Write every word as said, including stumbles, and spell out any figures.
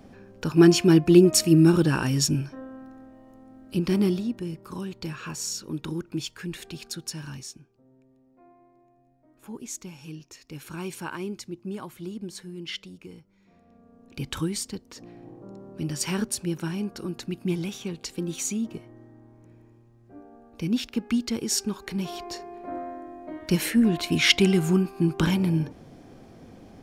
Doch manchmal blinkt's wie Mördereisen. In deiner Liebe grollt der Hass und droht mich künftig zu zerreißen. Wo ist der Held, der frei vereint mit mir auf Lebenshöhen stiege, der tröstet, wenn das Herz mir weint und mit mir lächelt, wenn ich siege? Der nicht Gebieter ist noch Knecht, der fühlt, wie stille Wunden brennen,